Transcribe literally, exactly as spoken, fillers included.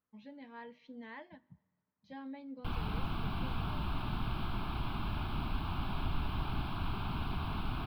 En générale finale, Jermaine Gonzalez et Chris Brown.